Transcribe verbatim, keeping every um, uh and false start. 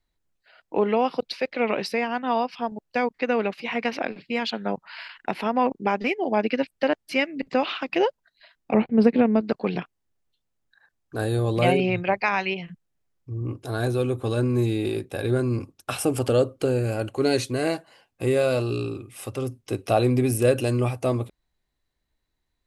واللي هو اخد فكرة رئيسية عنها وافهم وبتاع وكده، ولو في حاجة اسأل فيها عشان لو افهمها بعدين. وبعد كده في الثلاث ايام بتوعها كده اروح مذاكرة المادة كلها، ايوه والله. يعني مراجعة عليها. مم. انا عايز اقول لك والله ان تقريبا احسن فترات آه، هنكون عشناها هي ال- فترة التعليم دي بالذات، لان الواحد طبعا